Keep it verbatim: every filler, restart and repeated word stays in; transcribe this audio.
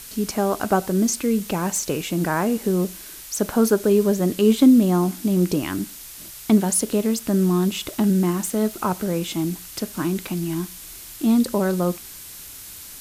detail about the mystery gas station guy who supposedly was an Asian male named Dan. Investigators then launched a massive operation to find Kenya and or locate.